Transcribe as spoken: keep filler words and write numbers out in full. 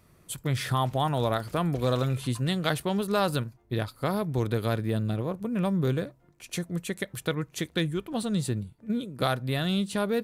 Çıkın şampuan olaraktan bu kralın şişinden kaçmamız lazım. Bir dakika, burada gardiyanlar var. Bu ne lan böyle? Çiçek müçek yapmışlar. Bu çiçekler yutmasın insanı. Gardiyanın hiç haber